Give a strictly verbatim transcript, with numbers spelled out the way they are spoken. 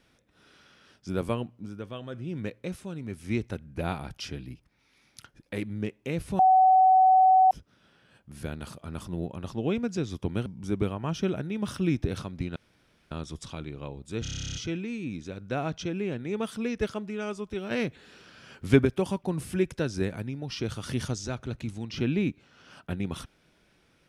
זה דבר, זה דבר מדהים. מאיפה אני מביא את הדעת שלי? מאיפה... ואנחנו אנחנו, אנחנו רואים את זה, זאת אומרת, זה ברמה של אני מחליט איך המדינה הזאת צריכה להיראות. זה שלי, זה הדעת שלי, אני מחליט איך המדינה הזאת תיראה. ובתוך הקונפליקט הזה, אני מושך הכי חזק לכיוון שלי. אני מחליט